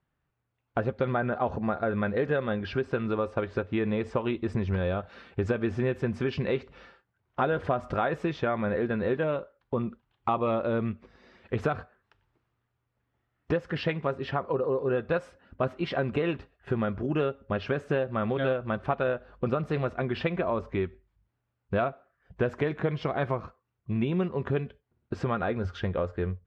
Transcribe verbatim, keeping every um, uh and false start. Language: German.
Also ich habe dann meine, auch meine, also meine Eltern, meinen Geschwistern und sowas, habe ich gesagt, hier, nee, sorry, ist nicht mehr, ja. Ich sage, wir sind jetzt inzwischen echt alle fast dreißig, ja, meine Eltern älter, und aber ähm, ich sag, das Geschenk, was ich habe, oder, oder, oder das, was ich an Geld für meinen Bruder, meine Schwester, meine Mutter, ja. meinen Vater und sonst irgendwas an Geschenke ausgebe, ja, das Geld könnte ich doch einfach nehmen und könnte es für mein eigenes Geschenk ausgeben.